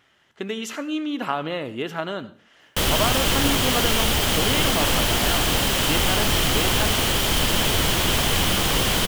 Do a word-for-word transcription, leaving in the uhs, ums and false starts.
근데 이 상임위 다음에 예산은 법안의 상임위 통과된 경우에로 넘어가잖아요. 예산은 예산